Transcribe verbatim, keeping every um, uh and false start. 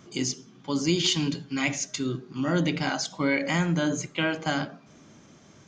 is positioned next to Merdeka Square and the Jakarta